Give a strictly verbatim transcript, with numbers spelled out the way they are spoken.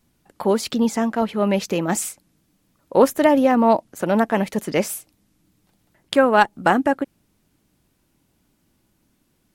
公式に参加を表明しています。オーストラリアもその中の一つです。今日は万博